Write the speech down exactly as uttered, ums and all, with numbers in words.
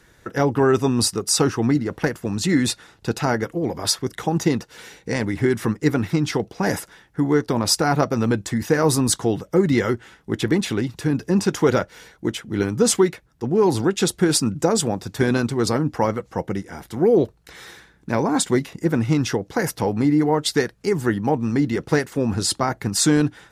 algorithms that social media platforms use to target all of us with content. And we heard from Evan Henshaw-Plath, who worked on a startup in the mid two thousands called Odeo, which eventually turned into Twitter, which we learned this week the world's richest person does want to turn into his own private property after all. Now, last week, Evan Henshaw-Plath told MediaWatch that every modern media platform has sparked concern